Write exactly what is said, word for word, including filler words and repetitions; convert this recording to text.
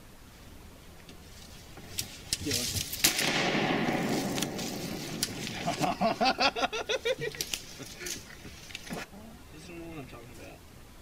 This is the one I'm talking about.